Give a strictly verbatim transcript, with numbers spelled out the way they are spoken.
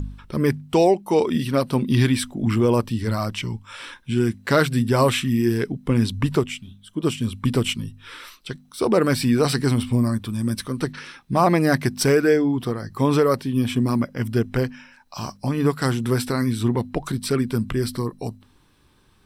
Tam je toľko ich na tom ihrisku, už veľa tých hráčov, že každý ďalší je úplne zbytočný, skutočne zbytočný. Čak zoberme si, zase keď sme spomínali to Nemecko, tak máme nejaké cé dé ú, ktorá je konzervatívnejšie, máme ef dé pé a oni dokážu dve strany zhruba pokryť celý ten priestor od